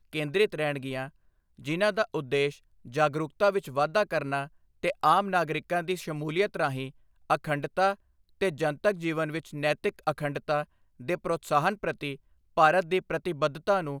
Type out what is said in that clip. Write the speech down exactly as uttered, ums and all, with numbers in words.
ਕੇਂਦਰਿਤ ਰਹਿਣਗੀਆਂ, ਜਿਨ੍ਹਾਂ ਦਾ ਉਦੇਸ਼ ਜਾਗਰੂਕਤਾ ਵਿੱਚ ਵਾਧਾ ਕਰਨਾ ਤੇ ਆਮ ਨਾਗਰਿਕਾਂ ਦੀ ਸ਼ਮੂਲੀਅਤ ਰਾਹੀਂ ਅਖੰਡਤਾ ਤੇ ਜਨਤਕ ਜੀਵਨ ਵਿੱਚ ਨੈਤਿਕ ਅਖੰਡਤਾ ਦੇ ਪ੍ਰੋਤਸਾਹਨ ਪ੍ਰਤੀ ਭਾਰਤ ਦੀ ਪ੍ਰਤੀਬੱਧਤਾ ਨੂੰ